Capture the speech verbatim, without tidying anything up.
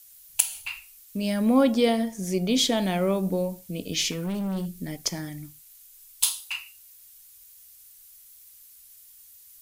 Mia moja zidisha na robo ni ishirini na tano.